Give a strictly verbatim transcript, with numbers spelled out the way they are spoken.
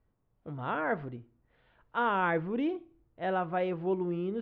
Uma árvore. A árvore, ela vai evoluindo